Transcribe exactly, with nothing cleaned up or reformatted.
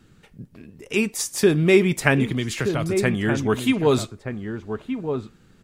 eight to maybe ten, you can maybe stretch it out to ten years, where he was ten years, where he was